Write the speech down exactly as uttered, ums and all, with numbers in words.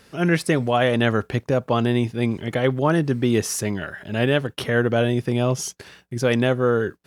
understand why I never picked up on anything. Like I wanted to be a singer and I never cared about anything else. So I never